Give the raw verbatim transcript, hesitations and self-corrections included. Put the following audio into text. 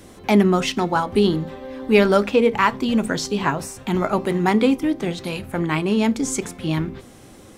and emotional well-being. We are located at the University House, and we're open Monday through Thursday from nine A M to six P M